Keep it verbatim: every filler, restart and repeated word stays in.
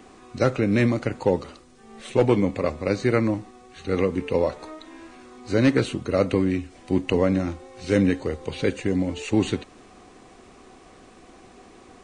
Dakle, ne makar koga. Slobodno parafrazirano, izgledalo bi to ovako. Za njega su gradovi, putovanja, zemlje koje posećujemo, susret.